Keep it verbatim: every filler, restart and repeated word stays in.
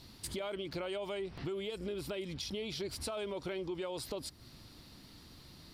Armii Krajowej był jednym z najliczniejszych w całym okręgu białostockim.